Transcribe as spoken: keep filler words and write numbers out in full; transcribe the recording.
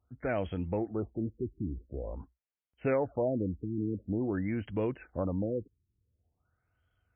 thousand boat listings to choose from. Sell, find, and finance new or used boats on American